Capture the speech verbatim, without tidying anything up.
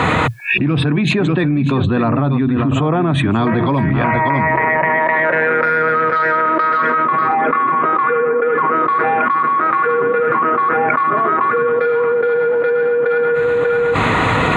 y los servicios técnicos de la Radiodifusora Nacional de Colombia. De Colombia.